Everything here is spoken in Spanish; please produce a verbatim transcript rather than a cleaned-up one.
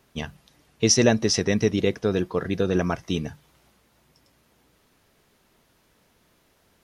Es el antecedente directo del corrido de la Martina.